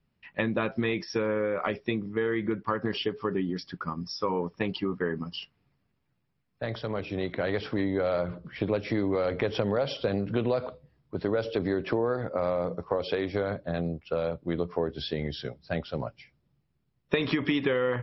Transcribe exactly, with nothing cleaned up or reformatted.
And that makes, uh, I think, very good partnership for the years to come. So thank you very much. Thanks so much, Yannick. I guess we uh, should let you uh, get some rest, and good luck with the rest of your tour uh, across Asia, and uh, we look forward to seeing you soon. Thanks so much. Thank you, Peter.